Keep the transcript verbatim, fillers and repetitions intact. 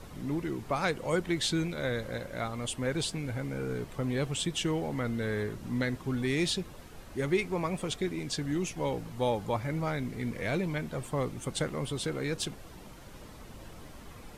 Nu er det jo bare et øjeblik siden, at, at Anders Matthesen han havde premiere på sit show, og man, øh, man kunne læse, jeg ved ikke hvor mange forskellige interviews, hvor, hvor, hvor han var en, en ærlig mand, der for, fortalte om sig selv, og jeg til